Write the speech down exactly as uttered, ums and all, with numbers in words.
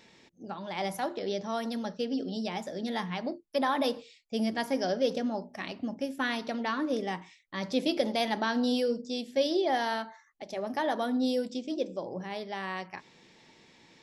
gọn lại là sáu triệu vậy thôi. Nhưng mà khi ví dụ như giả sử như là Hải book cái đó đi thì người ta sẽ gửi về cho một cái một cái file, trong đó thì là à, chi phí content là bao nhiêu, chi phí uh, chạy quảng cáo là bao nhiêu, chi phí dịch vụ hay là cả